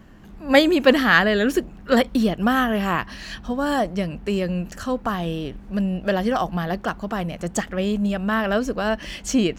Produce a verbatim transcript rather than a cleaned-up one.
ไม่มีปัญหาเลยแล้วรู้สึกละเอียดมากเลยค่ะเพราะว่าอย่างเตียงเข้าไปมันเวลาที่เราออกมาแล้วกลับเข้าไปเนี่ยจะจัดไว้เนียบมากแล้วรู้สึกว่าฉีด